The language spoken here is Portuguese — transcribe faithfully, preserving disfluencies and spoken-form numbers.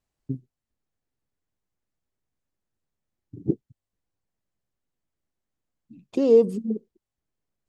Teve,